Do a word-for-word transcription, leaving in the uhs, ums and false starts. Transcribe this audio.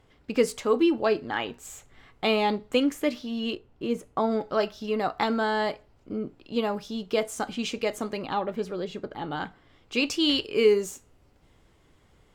because Toby white knights and thinks that he is own like you know Emma, you know he gets he should get something out of his relationship with Emma. J T is